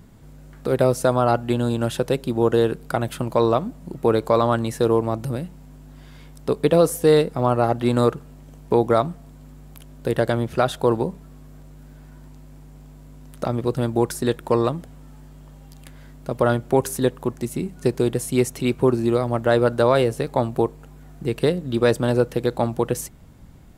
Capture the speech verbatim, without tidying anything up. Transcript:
তো এটা হচ্ছে আমার আরডিনো ইউনোর সাথে কিবোর্ডের কানেকশন করলাম, উপরে কলাম আর নিচে রোর মাধ্যমে। তো এটা হচ্ছে আমার আরডিনোর প্রোগ্রাম। তো এটাকে আমি ফ্ল্যাশ করব। তো আমি প্রথমে বোর্ড সিলেক্ট করলাম, তারপর আমি পোর্ট সিলেক্ট করতেছি, যেহেতু এটা C S three four zero আমার ড্রাইভার দেওয়াই আছে কম পোর্ট দেখে, ডিভাইস ম্যানেজার থেকে কম পোর্টের